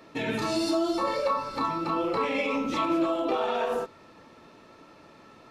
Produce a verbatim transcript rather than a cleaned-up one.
Jingle, jingle ring, jingle bells.